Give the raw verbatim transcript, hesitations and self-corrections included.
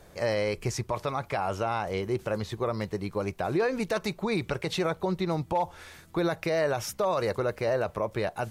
eh, che si portano a casa e dei premi sicuramente di qualità. Li ho invitati qui perché ci raccontino un po' quella che è la storia, quella che è la propria